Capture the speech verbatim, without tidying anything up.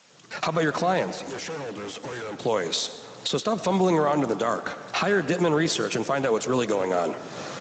How about your clients, your shareholders, or your employees? So stop fumbling around in the dark. Hire Dittman Research and find out what's really going on.